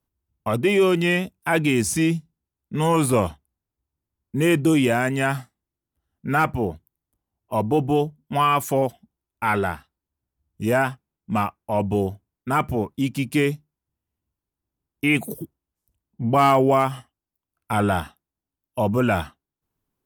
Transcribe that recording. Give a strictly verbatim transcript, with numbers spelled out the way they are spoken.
ọ dịghị onye a ga-esi n'ụzọ na-edoghị anya napụ ọbụbụ nwaafọ ala ya ma ọ bụ napụ ikike ịgbawa ala ọbụla